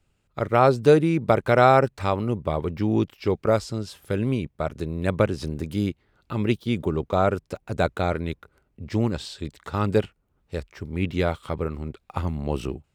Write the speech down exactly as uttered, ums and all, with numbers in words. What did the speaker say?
رازدٲری برقرار تھاونہٕ باووٚجوٗد چوپڑا سٕنٛز فِلمی پردٕ نٮ۪بر زِنٛدگی، امریکی گلوکار تہٕ اداکار نِک جونس سۭتۍ خانٛدر ہٮ۪تھ چھُ میڈیا خبرن ہُنٛد اہم موضوع۔